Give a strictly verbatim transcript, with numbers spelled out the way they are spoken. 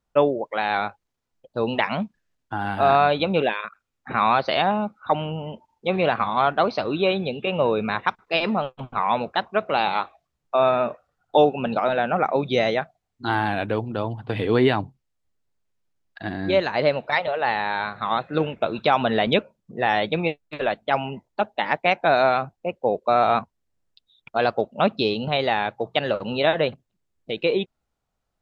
tu hoặc là thượng đẳng. À, Ờ, giống như là họ sẽ không, giống như là họ đối xử với những cái người mà thấp kém hơn họ một cách rất là ờ, ô mình gọi là nó là ô về á. à đúng đúng, tôi hiểu ý không. À, Với lại thêm một cái nữa là họ luôn tự cho mình là nhất, là giống như là trong tất cả các ờ, cái cuộc ờ, gọi là cuộc nói chuyện hay là cuộc tranh luận gì đó đi, thì cái ý